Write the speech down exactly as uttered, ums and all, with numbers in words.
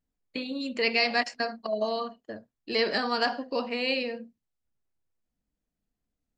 Sim, entregar embaixo da porta. le- Mandar por correio.